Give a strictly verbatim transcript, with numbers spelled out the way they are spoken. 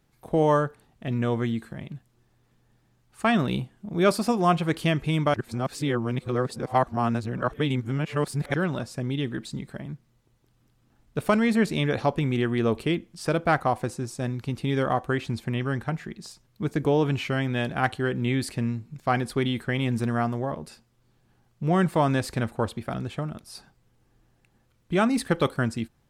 Core, and Nova Ukraine. Finally, we also saw the launch of a campaign by journalists and media groups in Ukraine. The fundraiser is aimed at helping media relocate, set up back offices, and continue their operations for neighboring countries, with the goal of ensuring that accurate news can find its way to Ukrainians and around the world. More info on this can of course be found in the show notes. Beyond these cryptocurrency,